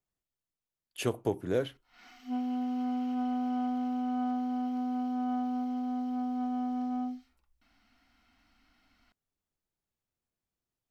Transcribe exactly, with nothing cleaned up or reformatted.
Çok popüler.